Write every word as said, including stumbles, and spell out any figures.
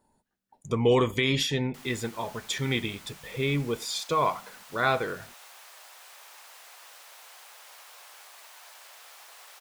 The motivation is an opportunity to pay with stock rather